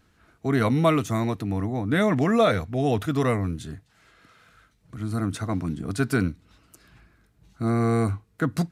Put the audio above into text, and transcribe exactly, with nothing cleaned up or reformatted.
올해 연말로 정한 것도 모르고 내용을 몰라요. 뭐가 어떻게 돌아오는지. 그런 사람이 차관 본지. 어쨌든 어, 그러니까 북